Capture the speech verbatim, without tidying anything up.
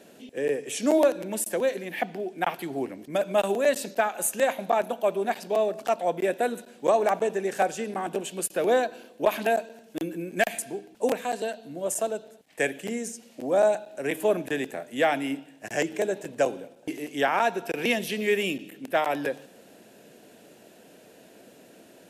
شنو المستوى اللي نحبوا نعطيه لهم؟ ما هواش نتاع اصلاح ومن بعد نقعدوا نحسبوا ونقطعوا مئة ألف وهو العباد اللي خارجين ما عندهمش مستوى واحنا نحسبوا. اول حاجه مواصله تركيز وريفورم ديليتا، يعني هيكله الدوله، اعاده الري انجينيرينغ نتاع